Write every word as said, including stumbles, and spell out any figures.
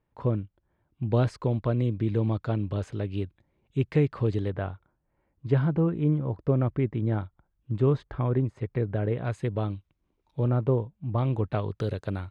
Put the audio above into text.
ᱠᱷᱚᱱ ᱵᱟᱥ ᱠᱳᱢᱯᱟᱱᱤ ᱵᱤᱞᱚᱢ ᱟᱠᱟᱱ ᱵᱟᱥ ᱞᱟᱹᱜᱤᱫ ᱤᱠᱟᱹᱭ ᱠᱷᱚᱡ ᱞᱮᱫᱟ, ᱡᱟᱦᱟᱸ ᱫᱚ ᱤᱧ ᱚᱠᱛᱚ ᱱᱟᱹᱯᱤᱛ ᱤᱧᱟᱹᱜ ᱡᱚᱥ ᱴᱷᱟᱶ ᱨᱤᱧ ᱥᱮᱴᱮᱨ ᱫᱟᱲᱮᱭᱟᱜᱼᱟ ᱥᱮ ᱵᱟᱝ ᱚᱱᱟ ᱫᱚ ᱵᱟᱝ ᱜᱚᱴᱟ ᱩᱛᱟᱹᱨ ᱟᱠᱟᱱᱟ ᱾